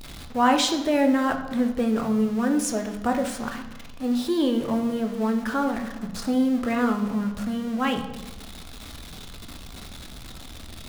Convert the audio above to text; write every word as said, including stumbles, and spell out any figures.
Why should there not have been only one sort of butterfly, and he only of one color, a plain brown or a plain white?